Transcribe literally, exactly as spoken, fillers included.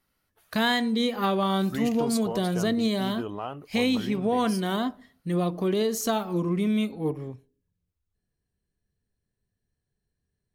kandi abantu bo mu Tanzania heihi bona nibakolesa ururimi oru.